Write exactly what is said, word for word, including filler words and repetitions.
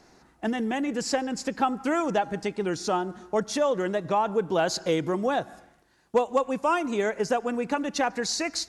and then many descendants to come through that particular son or children that God would bless Abram with. Well, what we find here is that when we come to chapter six